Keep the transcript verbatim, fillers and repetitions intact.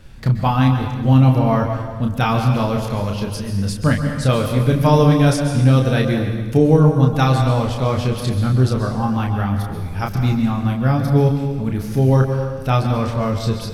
combined with one of our one thousand dollars scholarships in the spring. So if you've been following us, you know that I do four one thousand dollars scholarships to members of our online ground school. You have to be in the online ground school, and we do four one thousand dollars scholarships